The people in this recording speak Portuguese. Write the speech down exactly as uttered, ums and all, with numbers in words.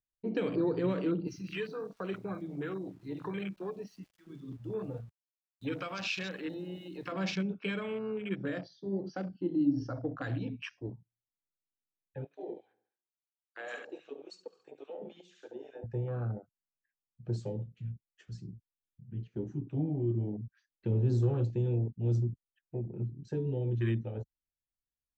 Então, eu, eu, eu, esses dias eu falei com um amigo meu, e ele comentou desse filme do Duna, e eu tava achando, ele, eu tava achando que era um universo, sabe, aqueles apocalíptico? É um pouco. Tem toda uma história, tem toda uma mística ali, né? Tem a, o pessoal que, tipo assim, vê que vê o futuro, tem as visões, tem um- umas, tipo, eu não sei o nome direito, mas